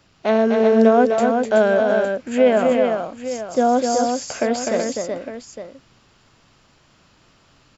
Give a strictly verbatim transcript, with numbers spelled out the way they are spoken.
am not a real salesperson.